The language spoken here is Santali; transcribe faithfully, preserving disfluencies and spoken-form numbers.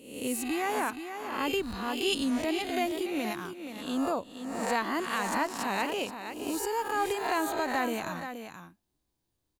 ᱮᱥ ᱵᱤ ᱟᱭ-ᱟᱜ ᱟᱹᱰᱤ ᱵᱷᱟᱜᱤ ᱤᱱᱴᱟᱨᱱᱮᱴ ᱵᱮᱝᱠᱤᱝ ᱢᱮᱱᱟᱜᱼᱟ ᱾ ᱤᱧ ᱫᱚ ᱡᱟᱦᱟᱱ ᱟᱡᱷᱟᱴ ᱪᱷᱟᱲᱟ ᱜᱮ ᱩᱥᱟᱹᱨᱟ ᱠᱟᱹᱣᱰᱤᱧ ᱴᱨᱟᱱᱥᱯᱷᱟᱨ ᱫᱟᱲᱮᱭᱟᱜᱼᱟ ᱾